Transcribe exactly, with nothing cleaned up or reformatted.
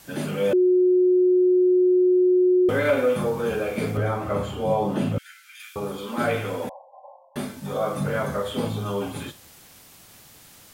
Sobre говорил такие прям как словно, знаешь, прям как солнце на улице.